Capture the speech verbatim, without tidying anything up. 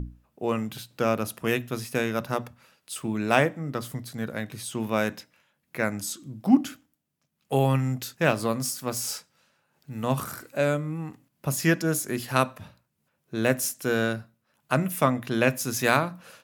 Und da das Projekt, was ich da gerade habe, zu leiten, das funktioniert eigentlich soweit ganz gut. Und ja, sonst, was noch ähm, passiert ist, ich habe letzte, Anfang letztes Jahr